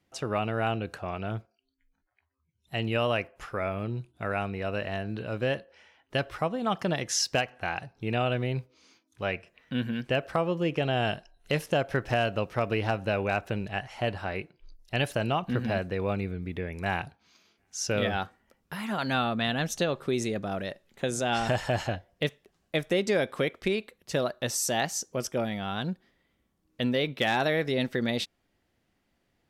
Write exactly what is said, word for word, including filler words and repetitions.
to run around a corner and you're like prone around the other end of it, they're probably not going to expect that. You know what I mean? Like, mm-hmm. they're probably going to, if they're prepared, they'll probably have their weapon at head height. And if they're not prepared, mm-hmm. they won't even be doing that. So yeah, I don't know, man. I'm still queasy about it because uh, if if they do a quick peek to like, assess what's going on, and they gather the information